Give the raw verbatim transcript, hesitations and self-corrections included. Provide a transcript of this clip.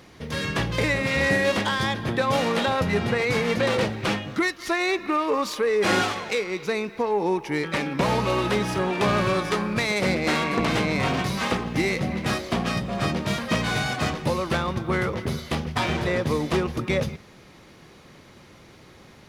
If I don't love you, baby, grits ain't grocery, eggs ain't poultry, and Mona Lisa was a man. Yeah. All around the world, I never will forget